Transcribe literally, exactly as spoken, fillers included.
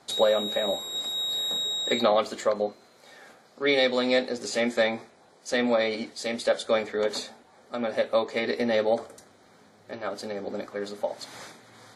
display on the panel. Acknowledge the trouble. Re-enabling it is the same thing, same way, same steps going through it. I'm going to hit OK to enable, and now it's enabled and it clears the faults.